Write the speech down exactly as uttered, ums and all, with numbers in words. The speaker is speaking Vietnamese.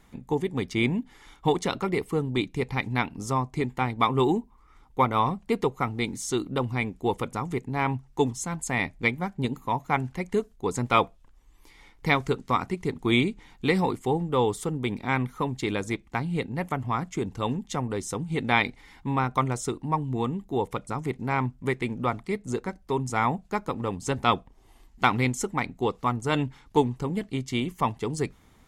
covid mười chín, hỗ trợ các địa phương bị thiệt hại nặng do thiên tai bão lũ. Qua đó, tiếp tục khẳng định sự đồng hành của Phật giáo Việt Nam cùng san sẻ gánh vác những khó khăn, thách thức của dân tộc. Theo Thượng tọa Thích Thiện Quý, lễ hội Phố Ông Đồ Xuân Bình An không chỉ là dịp tái hiện nét văn hóa truyền thống trong đời sống hiện đại, mà còn là sự mong muốn của Phật giáo Việt Nam về tình đoàn kết giữa các tôn giáo, các cộng đồng dân tộc, tạo nên sức mạnh của toàn dân cùng thống nhất ý chí phòng chống dịch,